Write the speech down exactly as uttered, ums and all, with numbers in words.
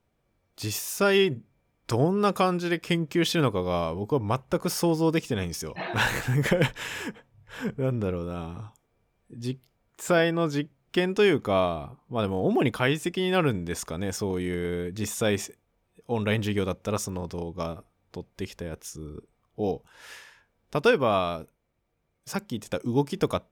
実際どんな感じで研究してるのかが僕は全く想像できてないんですよ。なんだろうな。実際の実験というか、まあでも主に解析になるんですかね。そういう実際オンライン授業だったらその動画撮ってきたやつを、例えばさっき言ってた動きとかっ